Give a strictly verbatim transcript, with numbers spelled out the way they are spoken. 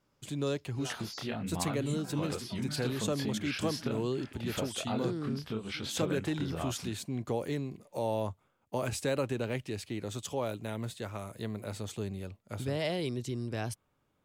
Det er noget, jeg kan huske. Så tænker jeg ned til mindste detalje, så har jeg måske drømt noget på de her to timer. Så bliver det lige pludselig sådan, går ind og, og erstatter det, der rigtig er sket, og så tror jeg nærmest, jeg har jamen, altså, slået ind ihjel. Altså. Hvad er en af dine værste?